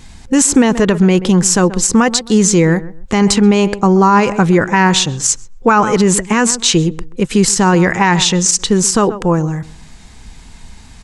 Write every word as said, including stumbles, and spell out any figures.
This method of making soap is much easier than to make a lye of your ashes, while it is as cheap if you sell your ashes to the soap boiler.